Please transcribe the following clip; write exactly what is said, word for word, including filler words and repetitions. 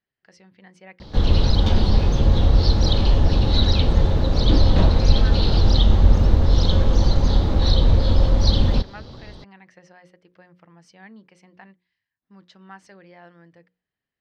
educación financiera que más mujeres tengan acceso a ese tipo de información y que sientan mucho más seguridad al momento de